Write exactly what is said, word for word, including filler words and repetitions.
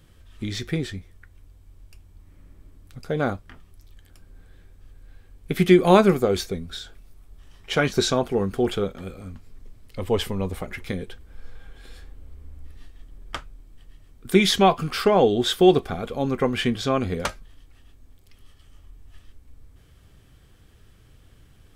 Easy peasy. Okay, now, if you do either of those things, change the sample or import a, a, a voice from another factory kit, these smart controls for the pad on the Drum Machine Designer here